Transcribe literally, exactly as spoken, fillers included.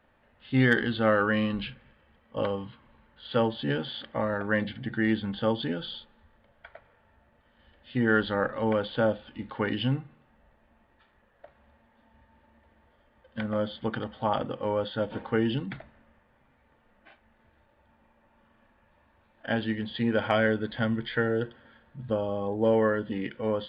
Here is our range of Celsius, our range of degrees in Celsius. Here is our O S F equation. And let's look at a plot of the O S F equation. As you can see, the higher the temperature, the lower the O S